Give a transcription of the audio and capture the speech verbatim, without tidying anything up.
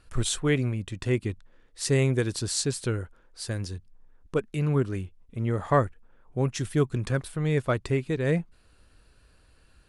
persuading me to take it, saying that it's a sister sends it. But inwardly, in your heart, won't you feel contempt for me if I take it, eh?